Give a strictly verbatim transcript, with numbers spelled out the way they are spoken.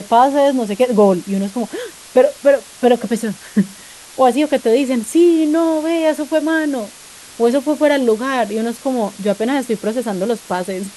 pases, no sé qué, gol. Y uno es como, pero, pero, pero, ¿qué pasó? O así, o que te dicen, sí, no, ve, eso fue mano, o eso fue fuera del lugar. Y uno es como, yo apenas estoy procesando los pases.